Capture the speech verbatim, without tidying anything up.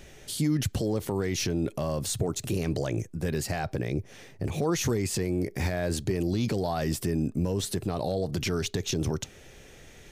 huge proliferation of sports gambling that is happening. And horse racing has been legalized in most, if not all, of the jurisdictions we're